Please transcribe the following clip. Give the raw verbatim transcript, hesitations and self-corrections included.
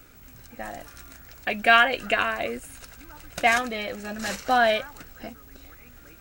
I got it. I got it, guys. Found it. It was under my butt. Okay.